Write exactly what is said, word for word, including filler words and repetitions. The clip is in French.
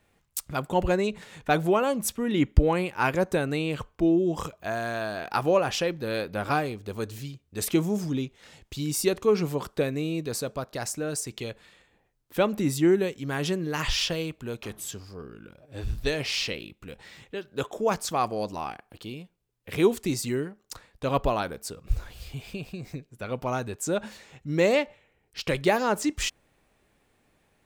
Fait que vous comprenez? Fait que voilà un petit peu les points à retenir pour euh, avoir la shape de, de rêve de votre vie, de ce que vous voulez. Puis s'il y a de quoi je veux vous retenir de ce podcast-là, c'est que ferme tes yeux, là, imagine la shape là, que tu veux. Là, the shape. Là. De quoi tu vas avoir de l'air, OK? Réouvre tes yeux, tu n'auras pas l'air de ça. Tu n'auras pas l'air de ça. Mais je te garantis, puis